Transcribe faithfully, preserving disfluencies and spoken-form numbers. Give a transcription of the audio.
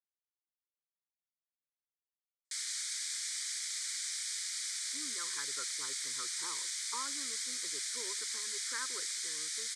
You know how to book flights and hotels. All you're missing is a tool to plan the travel experiences